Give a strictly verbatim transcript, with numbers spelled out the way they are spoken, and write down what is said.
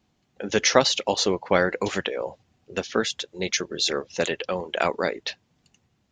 The Trust also acquired Overdale, the first nature reserve that it owned outright.